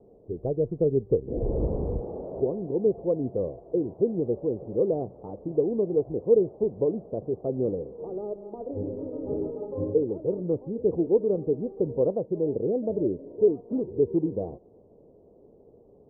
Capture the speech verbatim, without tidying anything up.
Detalla su trayectoria. Juan Gómez Juanito, el genio de Fuengirola, ha sido uno de los mejores futbolistas españoles. ¡A la Madrid! El eterno siete jugó durante diez temporadas en el Real Madrid, el club de su vida.